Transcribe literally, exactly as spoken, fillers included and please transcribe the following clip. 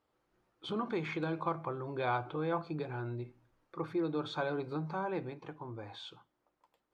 Sono pesci dal corpo allungato e occhi grandi, profilo dorsale orizzontale e ventre convesso.